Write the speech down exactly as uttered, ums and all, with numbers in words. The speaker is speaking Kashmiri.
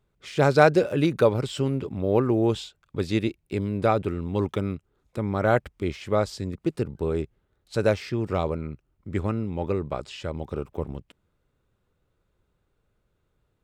شہزادٕ علی گوہر سُنٛد مول اوس وزیر امداد الملکن تہٕ مرٲٹھا پیشوا سٕنٛدِ پِتٕرِ بٲیہِ سداشیو راوَن بیٚہون مۄغل بادشاہ مُقرر کوٚرمُت۔